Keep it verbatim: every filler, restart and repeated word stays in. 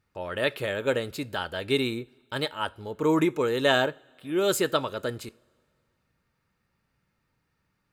थोड्या खेळगड्यांची दादागिरी आनी आत्मप्रौढी पळयल्यार किळस येता म्हाका तांची.